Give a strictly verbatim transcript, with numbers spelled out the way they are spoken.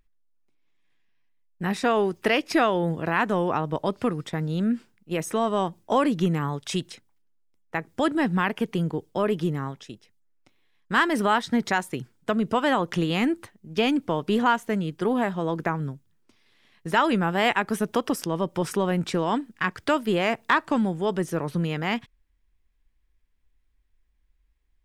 Našou treťou radou alebo odporúčaním je slovo originálčiť. Tak poďme v marketingu originálčiť. Máme zvláštne časy. To mi povedal klient deň po vyhlásení druhého lockdownu. Zaujímavé, ako sa toto slovo poslovenčilo a kto vie, ako mu vôbec rozumieme.